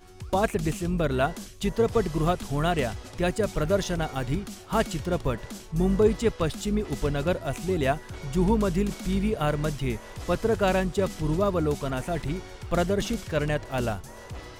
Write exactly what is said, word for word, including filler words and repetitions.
पाच डिसेंबरला चित्रपटगृहात होणाऱ्या त्याच्या प्रदर्शनाआधी हा चित्रपट मुंबईचे पश्चिमी उपनगर असलेल्या जुहूमधील पीव्हीआरमध्ये पत्रकारांच्या पूर्वावलोकनासाठी प्रदर्शित करण्यात आला.